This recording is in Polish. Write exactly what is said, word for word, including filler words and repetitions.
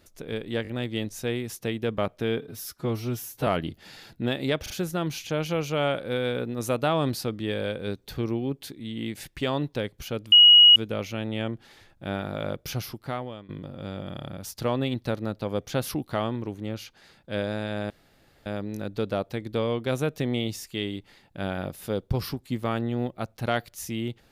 jak najwięcej z tej debaty skorzystali. Ja przyznam szczerze, że no, zadałem sobie trud i w piątek przed wydarzeniem e, przeszukałem e, strony internetowe, przeszukałem również e, e, dodatek do Gazety Miejskiej e, w poszukiwaniu atrakcji